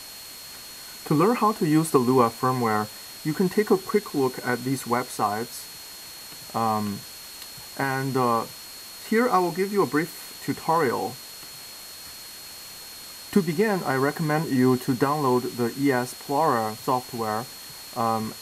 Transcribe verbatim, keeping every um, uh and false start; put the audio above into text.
To learn how to use the Lua firmware, you can take a quick look at these websites. Um, and uh, here I will give you a brief tutorial. To begin, I recommend you to download the ESPLORA software um,